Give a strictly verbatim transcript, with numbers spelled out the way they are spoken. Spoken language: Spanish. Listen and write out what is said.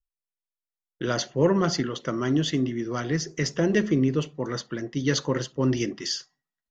Las formas y los tamaños individuales están definidos por las plantillas correspondientes.